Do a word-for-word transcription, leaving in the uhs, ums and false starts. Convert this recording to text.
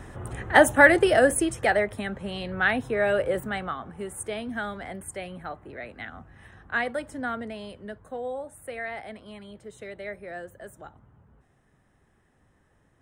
As part of the O C Together campaign, my hero is my mom, who's staying home and staying healthy right now. I'd like to nominate Nicole, Sarah, and Annie to share their heroes as well.